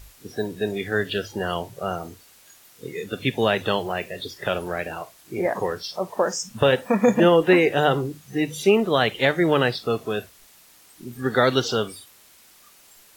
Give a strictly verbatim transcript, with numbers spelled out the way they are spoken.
than, than we heard just now. Um, the people I don't like, I just cut them right out. Yeah, of course. Of course. But no, they. Um, it seemed like everyone I spoke with, regardless of